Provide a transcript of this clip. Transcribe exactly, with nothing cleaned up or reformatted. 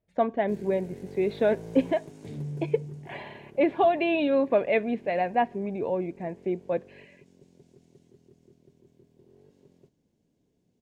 sometimes when the situation is holding you from every side, and that's really all you can say. But